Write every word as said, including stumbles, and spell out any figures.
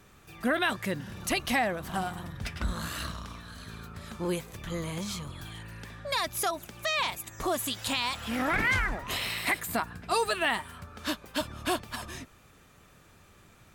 Grimalkin, take care of her. With pleasure. Not so fast, pussycat. Hexa, over there.